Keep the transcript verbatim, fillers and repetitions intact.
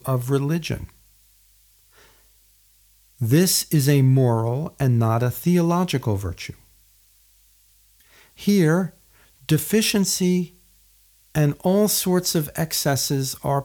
of religion. This is a moral and not a theological virtue. Here, deficiency and all sorts of excesses are